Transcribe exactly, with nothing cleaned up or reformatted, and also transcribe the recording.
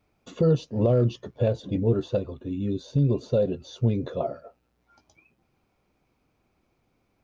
First large-capacity motorcycle to use single-sided swing car.